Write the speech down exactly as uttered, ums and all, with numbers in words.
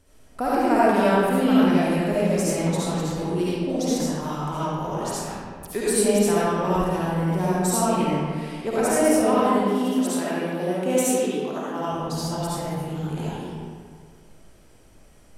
Kaiken kaikkiaan Finlandian perheeseen osallistuu yli kuusisataa alkoholista. Yksi heistä on lahtelainen Jarmo Savinen, joka seisoo Lahden hiihtosarjoilla keskiviikkona valvomassa lasten Finlandiaa.